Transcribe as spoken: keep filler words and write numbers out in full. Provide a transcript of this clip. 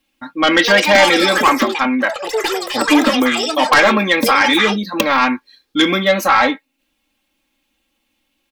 มันไม่ใช่แค่ในเรื่องความสัมพันธ์แบบของกูกับมึงต่อไปถ้ามึงยังสายในเรื่องที่ทำงานหรือมึงยังสาย